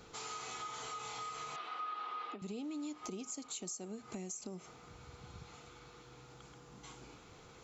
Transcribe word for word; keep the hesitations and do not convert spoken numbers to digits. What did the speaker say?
времени тридцать часовых поясов